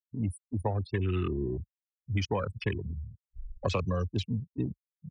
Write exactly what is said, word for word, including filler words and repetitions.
i, i forhold til historiefortællingen og sådan noget. Det, det,